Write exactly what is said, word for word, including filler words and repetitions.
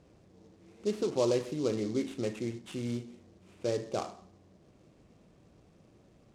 please look for Lessie when you reach MacRitchie Viaduct